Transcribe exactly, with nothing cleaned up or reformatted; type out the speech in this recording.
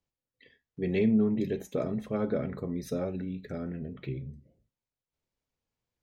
Wir nehmen nun die letzte Anfrage an Kommissar Liikanen entgegen.